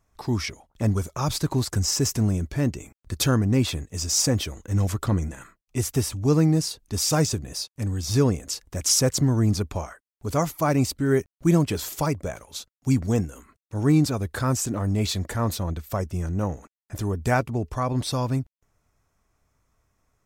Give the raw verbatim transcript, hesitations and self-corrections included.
crucial. And with obstacles consistently impending, determination is essential in overcoming them. It's this willingness, decisiveness, and resilience that sets Marines apart. With our fighting spirit, we don't just fight battles, we win them. Marines are the constant our nation counts on to fight the unknown. And through adaptable problem solving,